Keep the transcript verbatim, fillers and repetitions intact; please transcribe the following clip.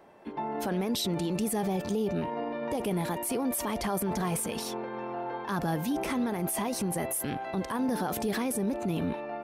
Von Menschen, die in dieser Welt leben, der Generation zweitausenddreißig. Aber wie kann man ein Zeichen setzen und andere auf die Reise mitnehmen?